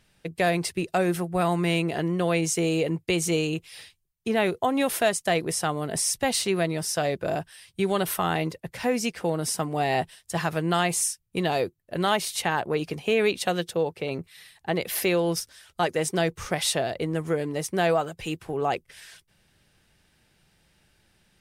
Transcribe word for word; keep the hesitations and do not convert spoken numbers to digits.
going to be overwhelming and noisy and busy. You know, on your first date with someone, especially when you're sober, you want to find a cozy corner somewhere to have a nice, you know, a nice chat where you can hear each other talking and it feels like there's no pressure in the room. There's no other people like